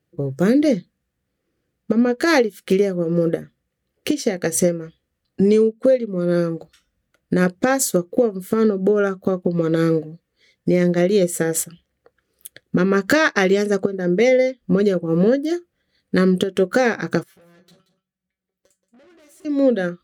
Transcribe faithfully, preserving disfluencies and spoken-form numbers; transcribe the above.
kwa upande? Mama Kaa alifikiria kwa muda, kisha akasema, ni ukweli mwanangu. Napaswa kuwa mfano bora kwako mwanangu. Niangalie sasa. Mama Kaa alianza kwenda mbele moja kwa moja na mtoto Kaa akafuata. Muda si muda